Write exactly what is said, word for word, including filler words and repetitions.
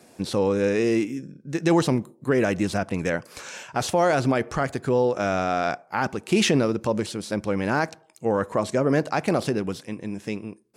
And so uh, th there were some great ideas happening there. As far as my practical uh, application of the Public Service Employment Act or across government, I cannot say there was anything